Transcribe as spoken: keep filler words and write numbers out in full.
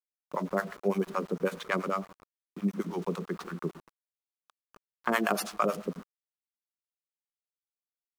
compact phone which has the best camera, you need to go for the Pixel two. And as far as the